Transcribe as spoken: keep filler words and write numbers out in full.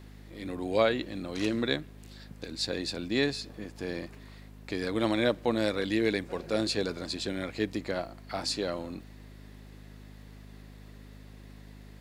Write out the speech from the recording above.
en Uruguay en noviembre, del seis al diez, este, que de alguna manera pone de relieve la importancia de la transición energética hacia un